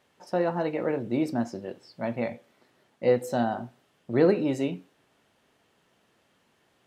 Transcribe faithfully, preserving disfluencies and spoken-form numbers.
I'll tell you how to get rid of these messages right here. It's uh, really easy.